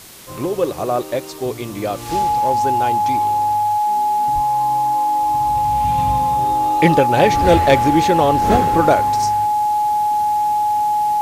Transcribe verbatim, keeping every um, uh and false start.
Global Halal Expo India twenty nineteen. International Exhibition on Food Products.